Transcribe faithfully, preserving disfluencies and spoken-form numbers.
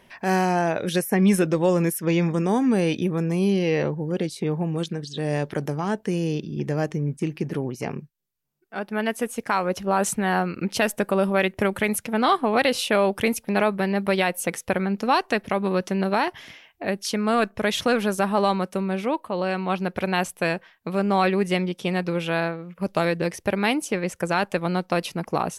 вже самі задоволені своїм вином, і вони говорять, що його можна вже продавати і давати не тільки друзям. От мене це цікавить, власне, часто, коли говорять про українське вино, говорять, що українські винороби не бояться експериментувати, пробувати нове. Чи ми от пройшли вже загалом ту межу, коли можна принести вино людям, які не дуже готові до експериментів, і сказати, воно точно класне?